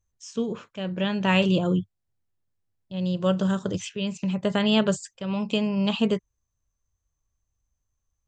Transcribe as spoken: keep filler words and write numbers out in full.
السوق كبراند عالي قوي. يعني برضه هاخد experience من حتة تانية، بس كان ممكن من ناحية